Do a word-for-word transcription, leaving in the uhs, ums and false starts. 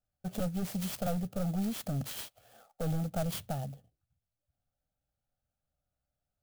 que havia se distraído por alguns instantes, olhando para a espada.